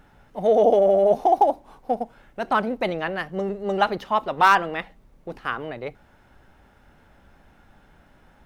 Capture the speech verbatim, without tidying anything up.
โอ้โหแล้วตอนที่เป็นอย่างนั้นน่ะมึงมึงรับผิดชอบกับบ้านมึงไหมกูถามมึงหน่อยดิ